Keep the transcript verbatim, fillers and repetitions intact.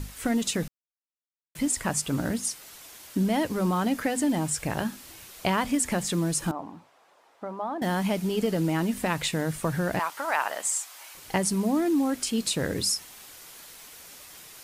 Furniture. His customers met Romana Krzeneska at his customer's home. Romana had needed a manufacturer for her apparatus as more and more teachers